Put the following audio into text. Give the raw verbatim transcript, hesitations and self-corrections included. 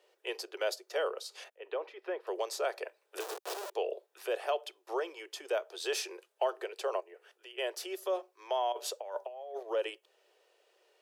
into domestic terrorists. And don't you think for one second that the people that helped bring you to that position aren't going to turn on you. The Antifa mobs are already